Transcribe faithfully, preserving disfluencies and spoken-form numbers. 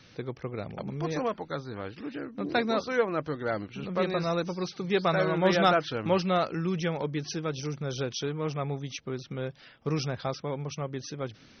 tego programu. A po co ma pokazywać? Ludzie no tak, no, głosują na programy. Przecież no pan wie pan, ale po prostu wie pan, no, można, można ludziom obiecywać różne rzeczy, można mówić powiedzmy różne hasła, można obiecywać